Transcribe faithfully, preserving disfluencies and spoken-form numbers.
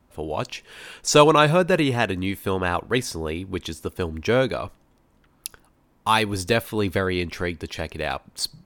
for watch. So when I heard that he had a new film out recently, which is the film Jerga, I was definitely very intrigued to check it out.